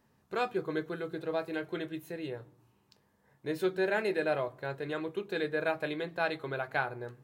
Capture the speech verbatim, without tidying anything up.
proprio come quello che trovate in alcune pizzerie. Nei sotterranei della Rocca teniamo tutte le derrate alimentari come la carne,